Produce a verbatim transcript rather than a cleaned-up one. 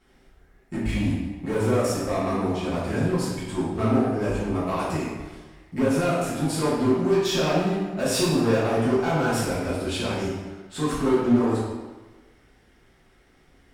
Et puis, Gaza, c'est pas maman, j'ai raté l'avion, c'est plutôt maman, l'avion m'a pas raté. Gaza, c'est une sorte de où est Charlie à ciel ouvert, avec le Hamas à la place de Charlie. Sauf que,